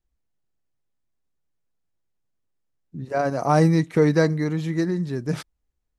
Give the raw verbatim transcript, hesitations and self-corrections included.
Yani aynı köyden görücü gelince de.